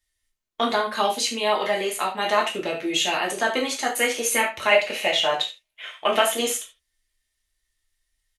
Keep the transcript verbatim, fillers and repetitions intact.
Und dann kaufe ich mir oder lese auch mal da drüber Bücher. Also da bin ich tatsächlich sehr breit gefächert. Und was liest